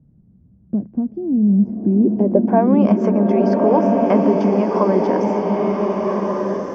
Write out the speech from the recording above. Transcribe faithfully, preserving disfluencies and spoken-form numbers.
But parking remains free at the primary and secondary schools and the junior colleges.